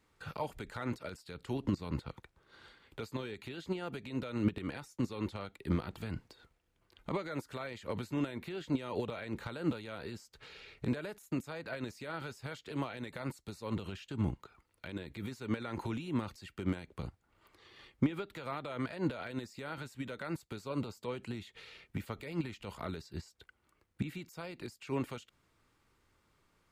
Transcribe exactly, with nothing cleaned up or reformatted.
auch bekannt als der Totensonntag. Das neue Kirchenjahr beginnt dann mit dem ersten Sonntag im Advent. Aber ganz gleich, ob es nun ein Kirchenjahr oder ein Kalenderjahr ist, in der letzten Zeit eines Jahres herrscht immer eine ganz besondere Stimmung. Eine gewisse Melancholie macht sich bemerkbar. Mir wird gerade am Ende eines Jahres wieder ganz besonders deutlich, wie vergänglich doch alles ist. Wie viel Zeit ist schon verstrichen?